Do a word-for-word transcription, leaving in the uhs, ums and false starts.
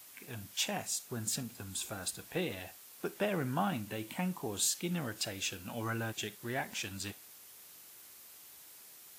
and chest when symptoms first appear, but bear in mind they can cause skin irritation or allergic reactions if